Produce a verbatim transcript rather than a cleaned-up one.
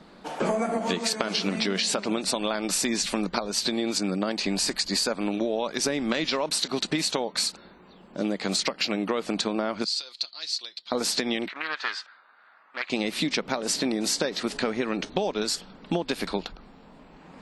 The expansion of Jewish settlements on land seized from the Palestinians in the nineteen sixty-seven war is a major obstacle to peace talks, and their construction and growth until now has served to isolate Palestinian communities, making a future Palestinian state with coherent borders more difficult.